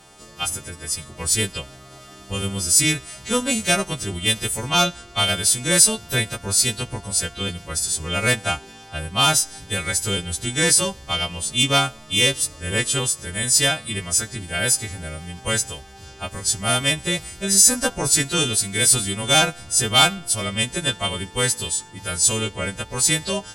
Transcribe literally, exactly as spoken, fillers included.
hasta treinta y cinco por ciento. Podemos decir que un mexicano contribuyente formal paga de su ingreso treinta por ciento por concepto del impuesto sobre la renta. Además del resto de nuestro ingreso, pagamos I V A, I E P S, derechos, tenencia y demás actividades que generan un impuesto. Aproximadamente el sesenta por ciento de los ingresos de un hogar se van solamente en el pago de impuestos y tan solo el cuarenta por ciento